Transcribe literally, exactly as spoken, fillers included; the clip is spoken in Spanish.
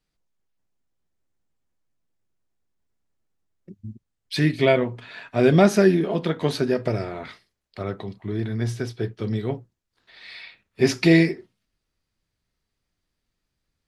Sí, claro. Además hay otra cosa ya para, para concluir en este aspecto, amigo, es que